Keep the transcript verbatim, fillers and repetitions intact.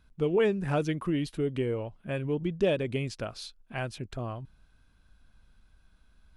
"The wind has increased to a gale, and will be dead against us," answered Tom.